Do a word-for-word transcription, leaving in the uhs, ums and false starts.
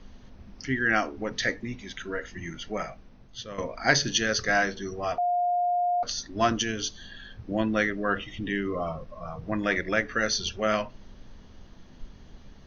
figuring out what technique is correct for you as well. So I suggest guys do a lot of lunges, one-legged work. You can do uh, uh, one-legged leg press as well.